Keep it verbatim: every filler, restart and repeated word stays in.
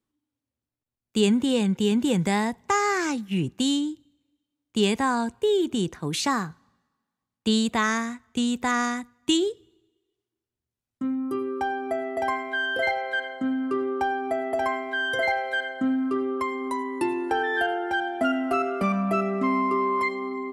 点点点点的大雨滴跌到弟弟头上，滴答滴答滴。